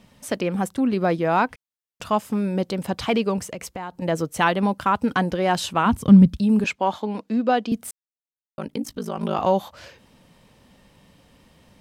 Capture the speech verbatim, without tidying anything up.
Außerdem hast du, lieber Jörg, getroffen mit dem Verteidigungsexperten der Sozialdemokraten Andreas Schwarz und mit ihm gesprochen über die Z- und insbesondere auch